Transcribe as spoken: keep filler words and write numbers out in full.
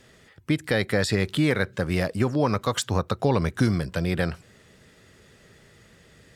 pitkäikäisiä ja kierrättäviä jo vuonna kaksituhattakolmekymmentä. Niiden